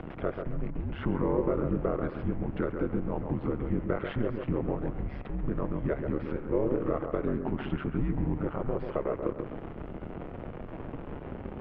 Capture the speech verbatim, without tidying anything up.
تصمیم این شورا برای بررسی مجدد نامگذاری بخشی از خیابان بیست به نام یحیی سنوار رهبر کشته شده گروه حماس خبر دادند.